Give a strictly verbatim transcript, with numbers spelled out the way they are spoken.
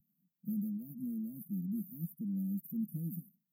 and a lot more likely to be hospitalized from COVID.